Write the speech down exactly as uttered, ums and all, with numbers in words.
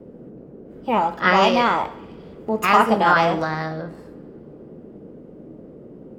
Yeah, why I, not? We'll talk about it. I love